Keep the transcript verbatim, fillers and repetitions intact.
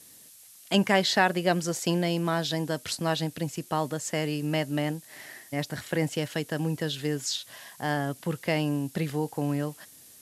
encaixar, digamos assim, na imagem da personagem principal da série Mad Men. Esta referência é feita muitas vezes uh, por quem privou com ele.